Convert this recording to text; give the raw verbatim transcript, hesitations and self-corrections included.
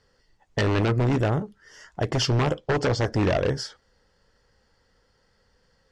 En menor medida, hay que sumar otras actividades.